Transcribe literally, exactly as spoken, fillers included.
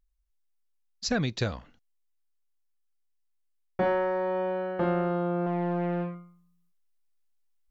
Semitone.